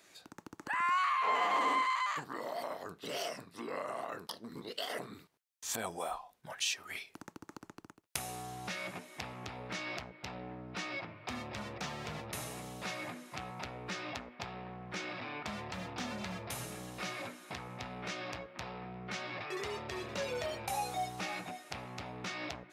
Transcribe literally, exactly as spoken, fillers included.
Farewell, mon chéri.